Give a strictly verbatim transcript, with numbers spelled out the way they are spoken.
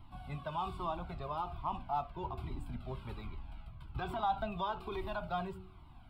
इन तमाम सवालों के जवाब हम आपको अपनी इस रिपोर्ट में देंगे। दरअसल आतंकवाद को लेकर अफगानिस्तान